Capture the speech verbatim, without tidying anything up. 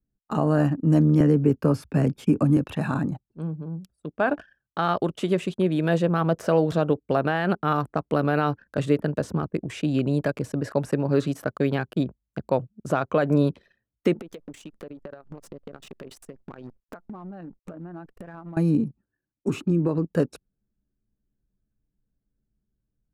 ale neměli by to s péčí o ně přehánět. Mm-hmm, super. A určitě všichni víme, že máme celou řadu plemen a ta plemena, každý ten pes má ty uši jiný, tak jestli bychom si mohli říct takový nějaký jako základní typy těch uší, které teda vlastně ti naši pejsci mají. Tak máme plemena, která mají ušní bohotec